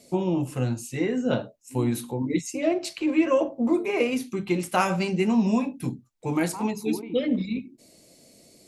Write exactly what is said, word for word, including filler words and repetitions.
Revolução Francesa foi os comerciantes que virou burguês, porque eles estavam vendendo muito. O comércio Ah, começou a foi? expandir.